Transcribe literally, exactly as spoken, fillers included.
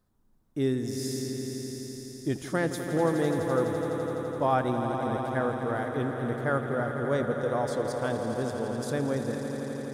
is you know, transforming her body in a character in, in a character actor way, but that also is kind of invisible in the same way that